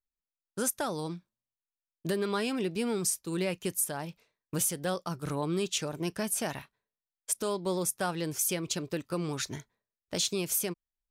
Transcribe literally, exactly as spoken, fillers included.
За столом, да на моем любимом стуле Аки-царь, восседал огромный черный котяра. Стол был уставлен всем, чем только можно. Точнее, всем,